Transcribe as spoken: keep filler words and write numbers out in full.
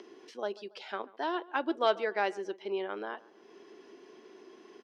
like you count that? I would love your guys' opinion on that.